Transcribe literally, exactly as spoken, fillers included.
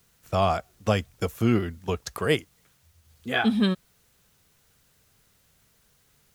thought. Like, the food looked great. Yeah. Mm-hmm.